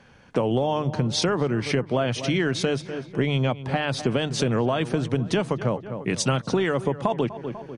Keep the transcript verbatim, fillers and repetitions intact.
The long conservatorship last year says bringing up past events in her life has been difficult. It's not clear if a public